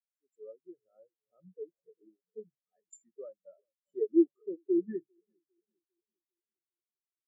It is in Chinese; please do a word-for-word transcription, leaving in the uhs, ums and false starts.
负责越南南北铁路动盘区段的铁路客货运。